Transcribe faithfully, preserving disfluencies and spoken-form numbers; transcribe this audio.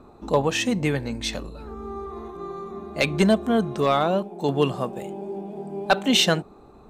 অবশ্যই দেবেন ইনশাআল্লাহ। একদিন আপনার দোয়া কবুল হবে, আপনি শান্তি